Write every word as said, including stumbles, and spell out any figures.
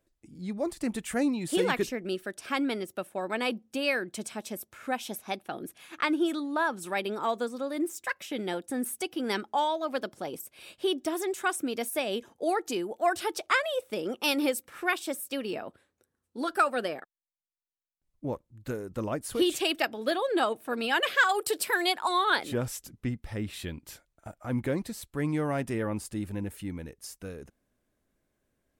You wanted him to train you so He you lectured could... me for ten minutes before when I dared to touch his precious headphones. And he loves writing all those little instruction notes and sticking them all over the place. He doesn't trust me to say or do or touch anything in his precious studio. Look over there. What, the, the light switch? He taped up a little note for me on how to turn it on. Just be patient. I- I'm going to spring your idea on Stephen in a few minutes. The...